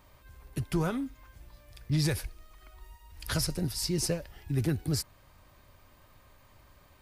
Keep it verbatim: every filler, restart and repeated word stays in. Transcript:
التهم يزفن، خاصة في السياسة إذا كانت تمس